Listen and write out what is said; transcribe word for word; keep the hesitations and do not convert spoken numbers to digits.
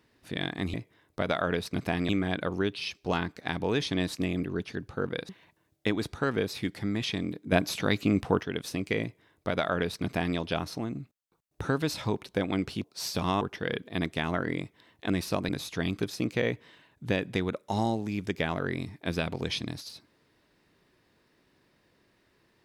and he, by the artist Nathaniel, he met a rich black abolitionist named Richard Purvis. It was Purvis who commissioned that striking portrait of Cinque by the artist Nathaniel Jocelyn. Purvis hoped that when people saw a portrait in a gallery and they saw the strength of Cinque, that they would all leave the gallery as abolitionists.